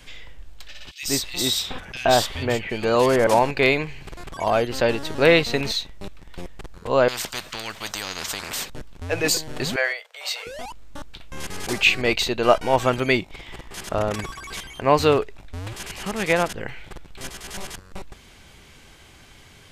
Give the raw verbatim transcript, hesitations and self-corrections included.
This is, as mentioned earlier, a ROM game I decided to play since, well, I was a bit bored with the other things. And this is very easy, which makes it a lot more fun for me. Um, and also, how do I get up there?